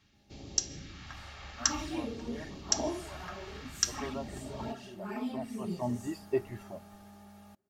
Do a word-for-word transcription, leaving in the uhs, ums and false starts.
soixante-dix et tu fonds.